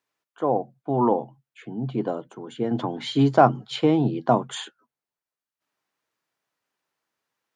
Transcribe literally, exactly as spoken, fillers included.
宙部落群体的祖先从西藏迁移到此。